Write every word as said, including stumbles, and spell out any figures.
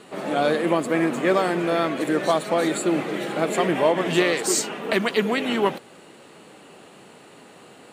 You know, everyone's been in together, and um, if you're a past player, you still have some involvement. Yes, so and, and when you were